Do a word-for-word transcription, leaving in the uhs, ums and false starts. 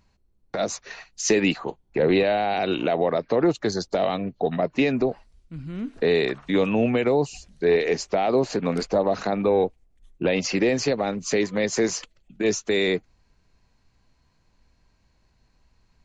Se dijo que había laboratorios que se estaban combatiendo, uh-huh. eh, dio números de estados en donde está bajando la incidencia, van seis meses de este